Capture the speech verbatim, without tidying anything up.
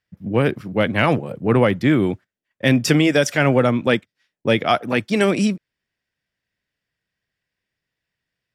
what, what now? What, what do I do? And to me, that's kind of what I'm like, like, I, like, you know, he,